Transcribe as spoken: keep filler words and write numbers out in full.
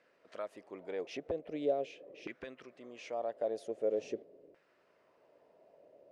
Traficul greu și pentru Iași, și pentru Timișoara, care suferă și